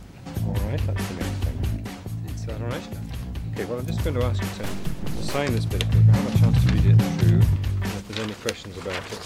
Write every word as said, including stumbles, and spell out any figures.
Alright, that's the next thing. Is that alright? Okay, well I'm just going to ask you to, to sign this bit of paper, have a chance to read it through, and if there's any questions about it,